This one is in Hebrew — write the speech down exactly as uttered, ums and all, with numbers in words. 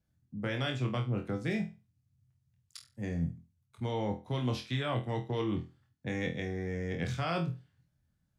בעיניים של בנק מרכזי, כמו כל משקיע או כמו כל אחד,